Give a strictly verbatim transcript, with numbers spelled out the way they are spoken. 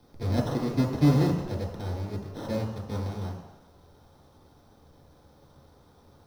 Perhaps it is not too late at the time if it serves the common life.